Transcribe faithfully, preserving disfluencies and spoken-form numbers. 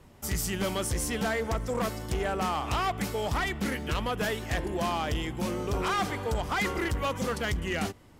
සිසිලම සිසිලයි වතුරත් කියලා ආපිකෝ හයිබ්‍රිඩ් නමදයි ඇහුවා ඒගොල්ලෝ ආපිකෝ හයිබ්‍රිඩ් වතුරට ගියා